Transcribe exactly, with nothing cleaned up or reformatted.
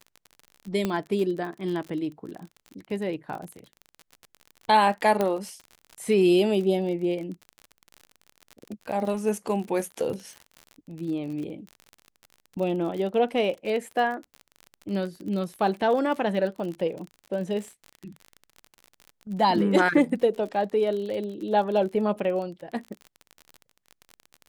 de Matilda en la película? ¿Qué se dedicaba a hacer? Ah, carros. Sí, muy bien, muy bien. Carros descompuestos. Bien, bien. Bueno, yo creo que esta nos, nos falta una para hacer el conteo. Entonces, dale, Man. te toca a ti el, el, la, la última pregunta.